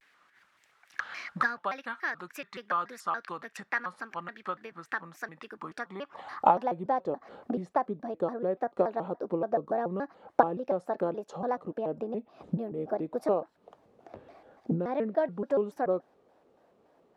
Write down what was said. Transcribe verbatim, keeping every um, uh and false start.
गाउँ पालिका अध्यक्ष टेकबहादुर साउदको अध्यक्षतामा सम्पन्न विपद व्यवस्थापन समितिको बैठकले आगलागीबाट विस्थापित भएकाहरूलाई तत्काल राहत उपलब्ध गराउन पालिका सरकारले छ लाख रुपियाँ दिने निर्णय गरेको छ। नारायणगढ बुटोल सडक